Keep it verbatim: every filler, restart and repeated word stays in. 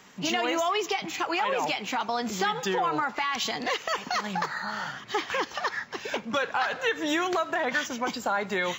You Joyce, know, you always get in trouble. We always get in trouble in some form or fashion. I blame her. I blame her. But uh, if you love the Haggers as much as I do,